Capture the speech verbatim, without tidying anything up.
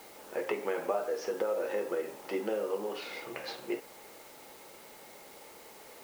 I take my bath, I sit down, I have my dinner almost. That's a bit